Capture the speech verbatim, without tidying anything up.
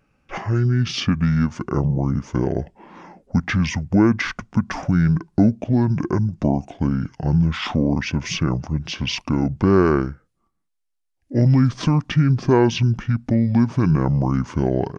tiny city of Emeryville, which is wedged between Oakland and Berkeley on the shores of San Francisco Bay. Only thirteen thousand people live in Emeryville,